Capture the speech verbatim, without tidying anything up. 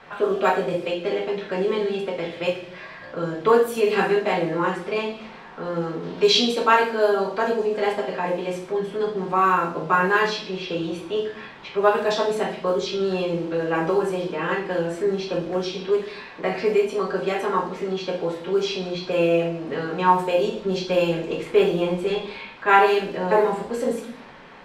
absolut toate defectele, pentru că nimeni nu este perfect, toți le avem pe ale noastre, deși mi se pare că toate cuvintele astea pe care vi le spun sună cumva banal și clișeistic și probabil că așa mi s-ar fi părut și mie la douăzeci de ani, că sunt niște bullshit-uri, dar credeți-mă că viața m-a pus în niște posturi și niște, mi-a oferit niște experiențe care, care m-au făcut să-mi